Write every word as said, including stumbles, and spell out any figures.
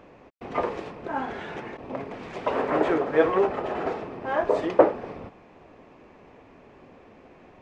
Faccio vederlo? Eh? Sì.